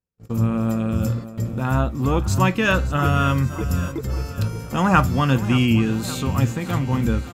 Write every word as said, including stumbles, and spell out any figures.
But that looks like it. Um, I only have one of these, so I think I'm going to